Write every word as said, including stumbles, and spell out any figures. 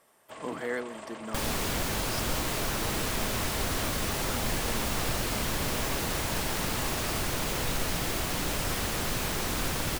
O'Harley did not